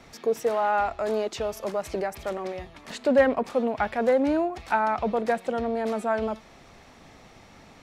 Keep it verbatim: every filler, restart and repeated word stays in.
Skúsila niečo z oblasti gastronómie. Študujem obchodnú akadémiu a obor gastronómia ma zaujíma